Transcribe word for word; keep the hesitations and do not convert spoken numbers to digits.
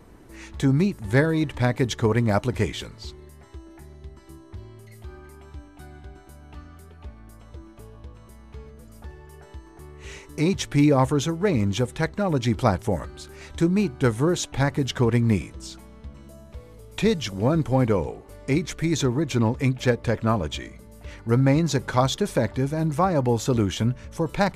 to meet varied package coating applications. H P offers a range of technology platforms to meet diverse package coating needs. T I G one point oh, H P's original inkjet technology, remains a cost-effective and viable solution for package